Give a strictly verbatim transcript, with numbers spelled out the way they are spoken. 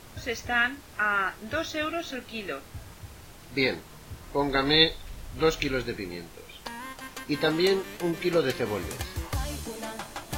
están a dos euros el kilo. Bien, póngame dos kilos de pimientos y también un kilo de cebollas.